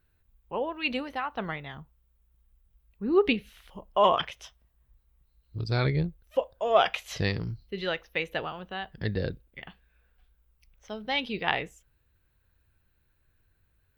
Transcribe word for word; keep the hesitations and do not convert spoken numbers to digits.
What would we do without them right now? We would be fucked. What's that again? Fucked. Damn. Did you like the face that went with that? I did. Yeah. So thank you guys.